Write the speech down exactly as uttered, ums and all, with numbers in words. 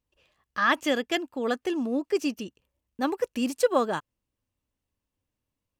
ആ ചെറുക്കൻ കുളത്തിൽ മൂക്ക് ചീറ്റി. നമുക്ക് തിരിച്ചു പോകാ.